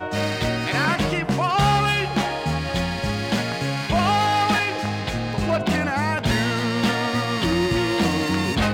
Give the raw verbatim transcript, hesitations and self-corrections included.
And I keep falling, falling, but what can I do?